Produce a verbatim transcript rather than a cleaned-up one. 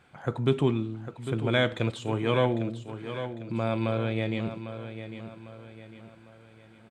حقبته ال- في الملاعب كانت صغيرة، وما ما يعني